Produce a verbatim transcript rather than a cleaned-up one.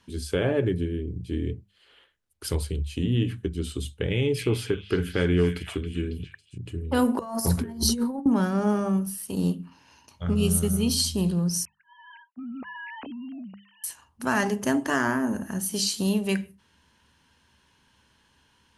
de série, de, de ficção científica, de suspense, ou você prefere outro tipo de, de Eu gosto mais conteúdo? de romance, nesses Ah, estilos. Vale tentar assistir, ver